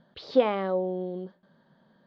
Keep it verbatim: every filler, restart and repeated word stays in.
piewn